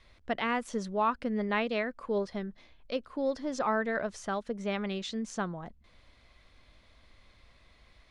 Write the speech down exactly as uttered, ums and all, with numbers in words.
But as his walk in the night air cooled him, it cooled his ardor of self-examination somewhat.